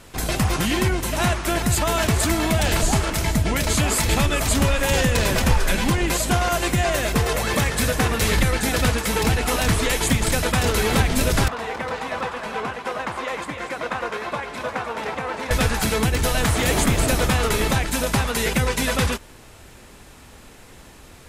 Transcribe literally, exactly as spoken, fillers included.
You've had the time to rest, which is coming to an end, and we start again. Back to the family, a guaranteed emergency, the radical M C H V's got the melody. Back to the family, a guaranteed emergency, the radical M C H V's got the melody. Back to the family, a guaranteed emergency, the radical M C H V's got the melody. Back to the family, a guaranteed emergency.